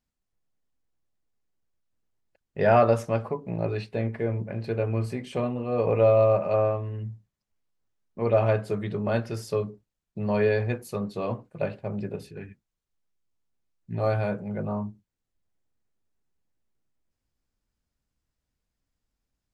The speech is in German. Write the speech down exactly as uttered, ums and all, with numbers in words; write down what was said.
Ja, lass mal gucken. Also ich denke, entweder Musikgenre oder, ähm, oder halt so, wie du meintest, so neue Hits und so. Vielleicht haben die das hier. Neuheiten, genau.